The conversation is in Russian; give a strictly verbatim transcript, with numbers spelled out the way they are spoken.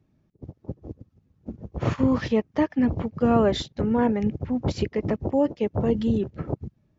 Фух, я так напугалась, что мамин пупсик это Поке погиб.